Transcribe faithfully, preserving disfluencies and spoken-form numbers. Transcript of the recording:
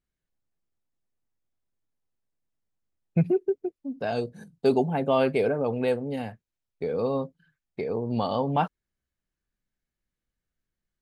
Tại tôi cũng hay coi kiểu đó vào ban đêm lắm nha, kiểu kiểu mở mắt